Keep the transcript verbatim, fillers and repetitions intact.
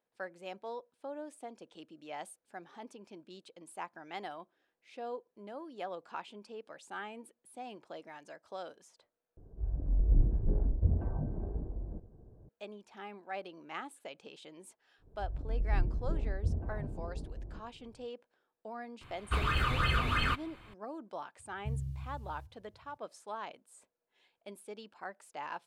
For example, photos sent to K P B S from Huntington Beach and Sacramento show no yellow caution tape or signs saying playgrounds are closed. Anytime writing mask citations, but playground closures are enforced with caution tape, orange fencing, and even roadblock signs padlocked to the top of slides. And city park staff